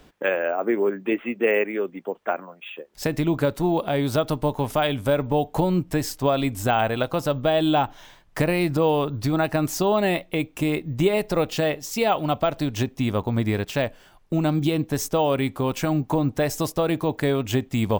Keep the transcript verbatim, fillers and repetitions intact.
eh, avevo il desiderio di portarlo in scena. Senti Luca, tu hai usato poco fa il verbo contestualizzare. La cosa bella, credo, di una canzone è che dietro c'è sia una parte oggettiva, come dire, c'è un ambiente storico, c'è un contesto storico che è oggettivo,